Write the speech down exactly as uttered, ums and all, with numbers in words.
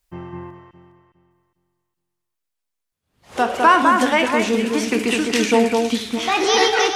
Papa voudrait que je lui dise quelque chose que j'entends.